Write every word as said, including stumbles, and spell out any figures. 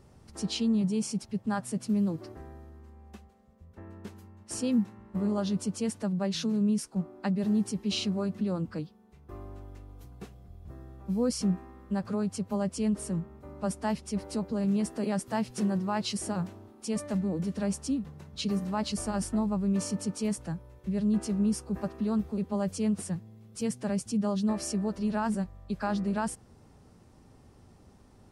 в течение десяти-пятнадцати минут. семь. Выложите тесто в большую миску, оберните пищевой пленкой. восемь. Накройте полотенцем, поставьте в теплое место и оставьте на два часа. Тесто будет расти, через два часа снова вымесите тесто, верните в миску под пленку и полотенце. Тесто расти должно всего три раза, и каждый раз